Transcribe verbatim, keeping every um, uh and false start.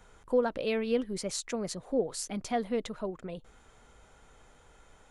Call up Ariel, who's as strong as a horse, and tell her to hold me.